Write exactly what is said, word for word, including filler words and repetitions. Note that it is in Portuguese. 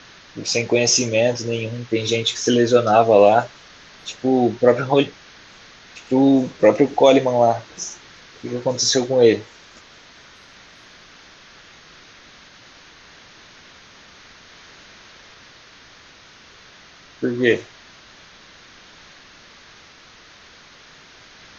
sem conhecimento nenhum, tem gente que se lesionava lá, tipo o próprio, tipo, o próprio Coleman lá, o que aconteceu com ele? Por quê?